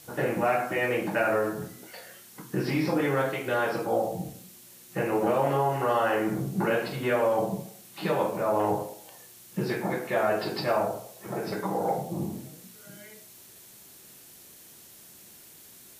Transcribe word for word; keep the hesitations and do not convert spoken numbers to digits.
and black banding pattern is easily recognizable and the well-known rhyme, red to yellow, kill a fellow, is a quick guide to tell if it's a coral.